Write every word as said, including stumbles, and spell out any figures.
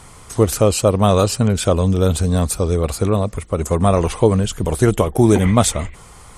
Fuerzas Armadas en el Salón de la Enseñanza de Barcelona, pues para informar a los jóvenes, que por cierto acuden en masa